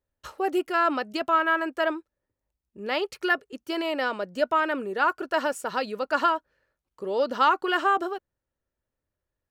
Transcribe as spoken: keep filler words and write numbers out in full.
बह्वधिकमद्यपानानन्तरं nightclub इत्यनेन मद्यपानं निराकृतः सः युवकः क्रोधाकुलः अभवत्।